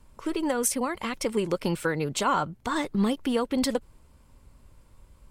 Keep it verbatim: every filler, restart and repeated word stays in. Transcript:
including those who aren't actively looking for a new job, but might be open to the